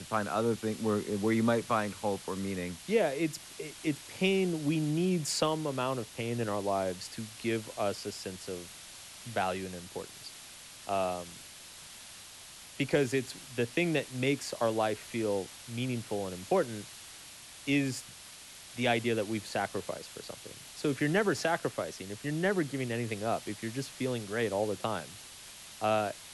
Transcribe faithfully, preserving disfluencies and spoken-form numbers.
to find other things where where you might find hope or meaning. Yeah, it's it's pain. We need some amount of pain in our lives to give us a sense of value and importance, um, because it's the thing that makes our life feel meaningful and important is the idea that we've sacrificed for something. So if you're never sacrificing, if you're never giving anything up, if you're just feeling great all the time, uh,